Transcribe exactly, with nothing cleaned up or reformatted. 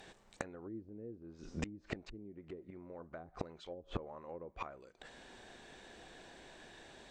And the reason is, is these continue to get you more backlinks also on autopilot.